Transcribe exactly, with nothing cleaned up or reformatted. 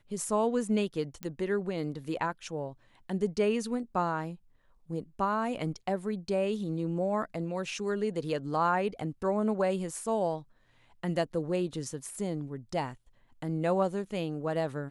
His soul was naked to the bitter wind of the actual, and the days went by, went by, and every day he knew more and more surely that he had lied and thrown away his soul, and that the wages of sin were death, and no other thing whatever.